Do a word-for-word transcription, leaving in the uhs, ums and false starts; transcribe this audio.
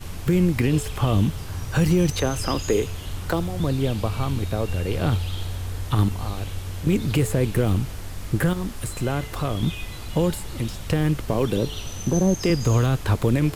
ᱵᱤᱱ Greens farm ᱦᱟᱹᱨᱭᱟᱹᱲ ᱪᱟ ᱥᱟᱶᱛᱮ ᱠᱟᱢᱳᱢᱟᱭᱤᱞ ᱵᱟᱦᱟ ᱢᱮᱴᱟᱣ ᱫᱟᱲᱮᱭᱟᱜᱼᱟ? ᱟᱢ ᱟᱨ ᱢᱤᱫ ᱜᱮᱥᱟᱭ ᱜᱨᱟᱢ ᱜᱨᱟᱢ ᱥᱞᱟᱨᱯ ᱯᱷᱟᱨᱢ ᱳᱴᱥ ᱤᱱᱥᱴᱮᱱᱴ ᱯᱟᱣᱰᱟᱨ ᱫᱟᱨᱟᱭᱛᱮ ᱫᱚᱦᱲᱟ ᱛᱷᱟᱯᱚᱱᱮᱢ